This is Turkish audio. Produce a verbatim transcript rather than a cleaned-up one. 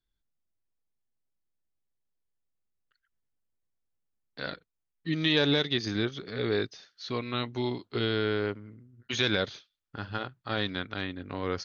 Ya, ünlü yerler gezilir. Evet. Sonra bu e, müzeler. Aha, aynen aynen orası.